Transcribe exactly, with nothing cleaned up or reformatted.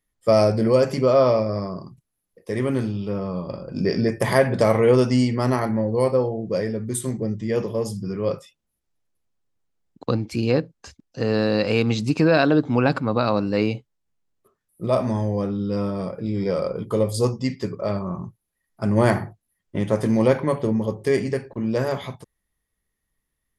فدلوقتي بقى تقريبا ال- ال- الاتحاد بتاع الرياضة دي منع الموضوع ده وبقى يلبسهم جوانتيات غصب دلوقتي. كونتيات. آه هي مش دي كده قلبت ملاكمة بقى ولا ايه؟ لا، ما هو ال- ال- القفازات دي بتبقى أنواع. يعني بتاعت الملاكمة بتبقى مغطية إيدك كلها حتى